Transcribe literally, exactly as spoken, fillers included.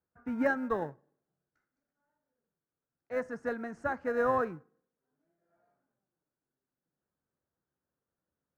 martillando. Ese es el mensaje de hoy.